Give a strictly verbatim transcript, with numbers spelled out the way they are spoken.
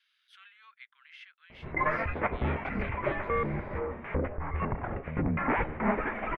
सोलिओ एकोणीसशे ऐंशी